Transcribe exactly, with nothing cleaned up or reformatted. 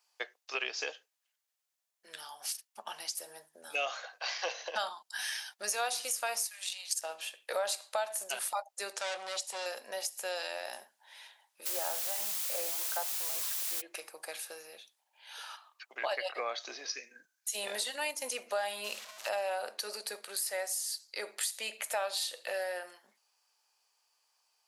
é que poderia ser? Não, honestamente não. Não. Não, mas eu acho que isso vai surgir, sabes? Eu acho que parte do ah. facto de eu estar nesta, nesta viagem é um bocado também descobrir o que é que eu quero fazer. Descobrir Olha, o que é que gostas e assim, né? Sim, é. Mas eu não entendi bem uh, todo o teu processo. Eu percebi que estás uh,